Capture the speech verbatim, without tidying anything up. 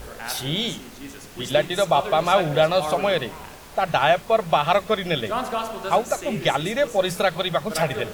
ছি ପିଲାଟିର ବାପା ମା ଉଡ଼ାଣ ସମୟରେ ତା ଡାଏପର ବାହାର କରିନେଲେ ଆଉ ତାକୁ ଗ୍ୟାଲିରେ ପରିସ୍ରା କରିବାକୁ ଛାଡ଼ିଦେଲେ।